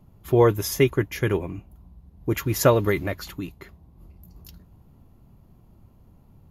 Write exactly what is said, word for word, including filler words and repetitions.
for the Sacred Triduum, which we celebrate next week.